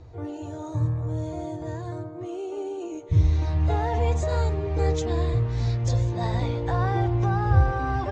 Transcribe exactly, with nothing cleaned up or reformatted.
Every time I try to fly, I